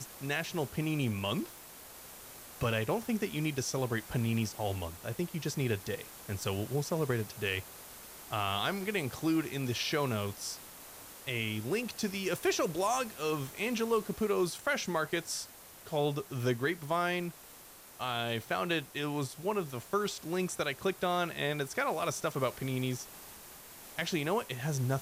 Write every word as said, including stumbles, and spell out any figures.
National Panini Month, but I don't think that you need to celebrate paninis all month. I think you just need a day, and so we'll, we'll celebrate it today. Uh, I'm going to include in the show notes a link to the official blog of Angelo Caputo's Fresh Markets called The Grapevine. I found it, it was one of the first links that I clicked on, and it's got a lot of stuff about paninis. Actually, you know what? It has nothing